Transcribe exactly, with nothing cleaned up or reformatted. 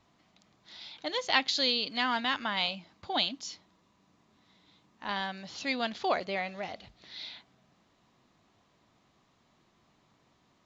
And this actually, now I'm at my point, um, three one four there in red.